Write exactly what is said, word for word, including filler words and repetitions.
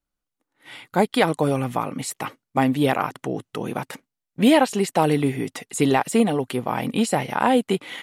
Kaikki alkoi olla valmista, vain vieraat puuttuivat. Vieraslista oli lyhyt, sillä siinä luki vain isä ja äiti